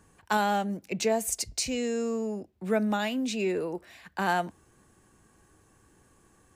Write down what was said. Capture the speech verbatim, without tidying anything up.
Um, just to remind you, um,